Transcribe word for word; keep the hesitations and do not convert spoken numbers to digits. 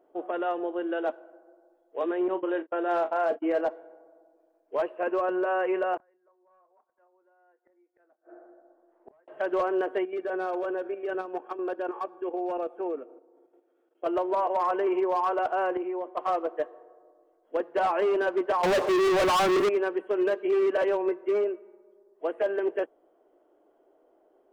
فلا مضل له ومن يضلل فلا هادي له وأشهد أن لا إله إلا الله وحده لا شريك له وأشهد أن سيدنا ونبينا محمدا عبده ورسوله صلى الله عليه وعلى آله وصحابته والداعين بدعوته والعاملين بسنته إلى يوم الدين وسلم تسليما.